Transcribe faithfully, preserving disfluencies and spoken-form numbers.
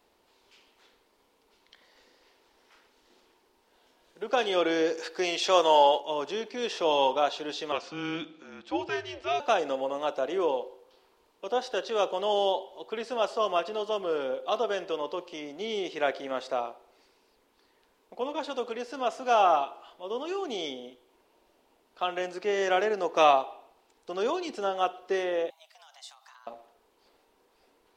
ルカによる福音書のじゅうきゅう章が記します朝鮮人ザーカイの物語を私たちはこのクリスマスを待ち望むアドベントの時に開きました。この箇所とクリスマスがどのように関連づけられるのか、どのようにつながっていくのでしょうか。